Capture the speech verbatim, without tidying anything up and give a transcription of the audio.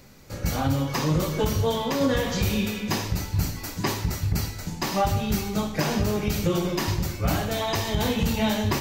あの頃と同じワインの香りと笑いが